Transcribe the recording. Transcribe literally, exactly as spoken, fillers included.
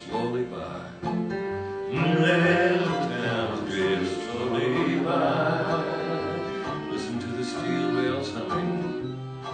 slowly by. Little towns drift slowly by. Listen to the steel bells humming.